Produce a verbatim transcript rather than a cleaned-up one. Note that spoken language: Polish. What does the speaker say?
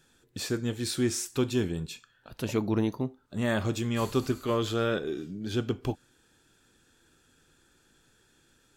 i średnia Wisły jest sto dziewięć. A coś o Górniku? Nie, chodzi mi o to tylko, że żeby po...